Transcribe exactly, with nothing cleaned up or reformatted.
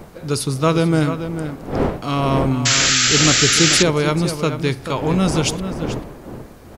да создадеме а, една перцепција во јавноста дека она зашто